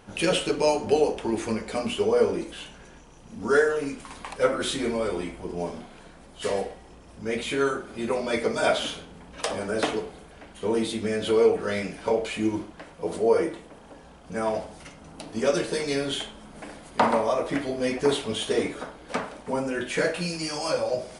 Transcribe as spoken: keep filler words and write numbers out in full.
just about bulletproof when it comes to oil leaks. Rarely ever see an oil leak with one. So make sure you don't make a mess. And that's what the Lazy Man's oil drain helps you avoid. Now, the other thing is, you know, a lot of people make this mistake. When they're checking the oil,